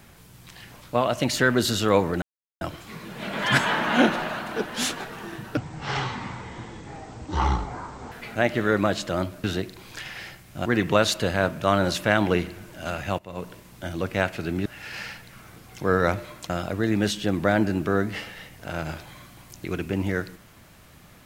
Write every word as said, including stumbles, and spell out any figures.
Well, I think services are over now. Thank you very much, Don. I'm really blessed to have Don and his family uh, help out and look after the music. Where uh, uh, I really miss Jim Brandenburg. Uh, he would have been here